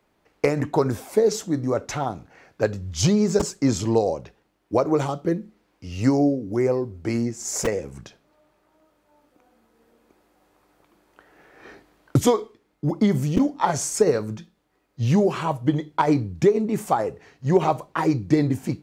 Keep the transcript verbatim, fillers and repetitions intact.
and confess with your tongue that Jesus is Lord, what will happen? You will be saved. So if you are saved, you have been identified. You have identification